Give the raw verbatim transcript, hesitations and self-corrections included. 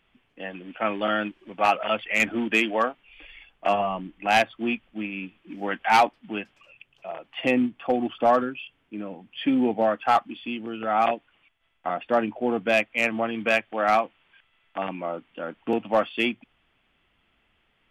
and we kind of learned about us and who they were. Um, last week we were out with uh, ten total starters. You know, two of our top receivers are out. Our starting quarterback and running back were out. Um, our, our, both of our safeties